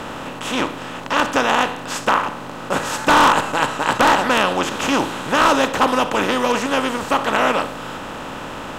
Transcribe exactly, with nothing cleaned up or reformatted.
Cute. After that, stop. Stop. Batman was cute. Now they're coming up with heroes you never even fucking heard of.